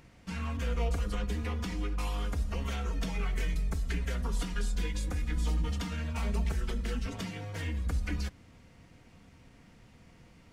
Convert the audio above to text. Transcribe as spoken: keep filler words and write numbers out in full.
At all times I think I'm doing fine. No matter what I make, think I foresee mistakes, making so much good. I don't care that they're just being fake.